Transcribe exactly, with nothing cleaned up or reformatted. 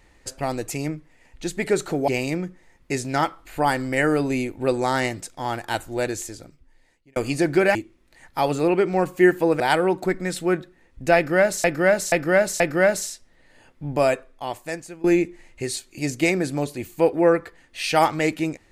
on the team, just because Kawhi's game is not primarily reliant on athleticism. You know, he's a good athlete. I was a little bit more fearful of lateral quickness would digress, digress, digress, digress. But offensively, his his game is mostly footwork, shot making.